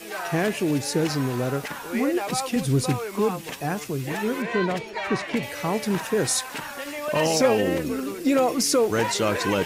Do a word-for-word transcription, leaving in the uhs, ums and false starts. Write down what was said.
casually says in the letter, one of these kids was a good athlete. It really turned out this kid, Carlton Fisk. Oh. So, you know, so... Red Sox legend.